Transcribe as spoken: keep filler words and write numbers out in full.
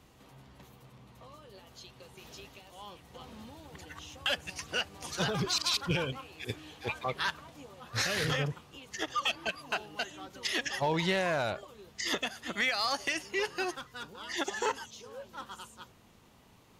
Hola, chicos y chicas. Oh, oh yeah. We all hit you.